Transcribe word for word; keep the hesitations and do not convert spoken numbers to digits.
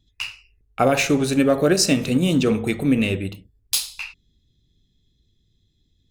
Abashuubuzi nibakora esente nyingi omu kwikumi n'ebiri.